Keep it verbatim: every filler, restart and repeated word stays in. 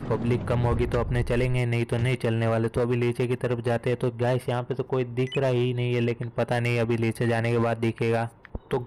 Public कम होगी तो अपने चलेंगे, नहीं तो नहीं चलने वाले। तो अभी नीचे की तरफ जाते हैं। तो गाइस यहाँ पे तो कोई दिख रहा ही नहीं है, लेकिन पता नहीं अभी नीचे जाने के बाद दिखेगा। तो